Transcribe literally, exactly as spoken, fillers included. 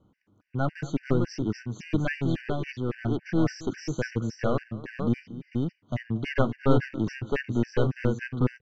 那么是有是有是那是那就那是是是是的，你你 and the number is the number